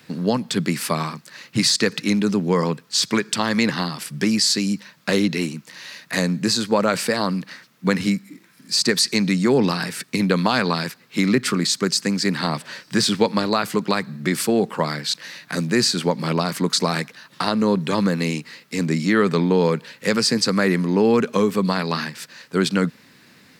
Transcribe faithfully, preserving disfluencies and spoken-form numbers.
want to be far. He stepped into the world, split time in half, B C A D. And this is what I found when he steps into your life, into my life, he literally splits things in half. This is what my life looked like before Christ, and this is what my life looks like Anno Domini, in the year of the Lord, ever since I made him Lord over my life. There is no